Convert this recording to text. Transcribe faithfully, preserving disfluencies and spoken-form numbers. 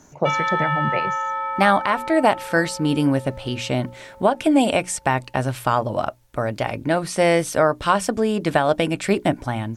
closer to their home base. Now, after that first meeting with a patient, what can they expect as a follow-up or a diagnosis or possibly developing a treatment plan?